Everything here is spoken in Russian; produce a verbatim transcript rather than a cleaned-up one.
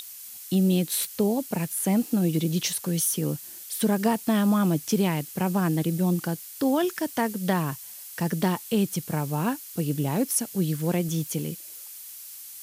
имеет стопроцентную юридическую силу. Суррогатная мама теряет права на ребенка только тогда, когда эти права появляются у его родителей.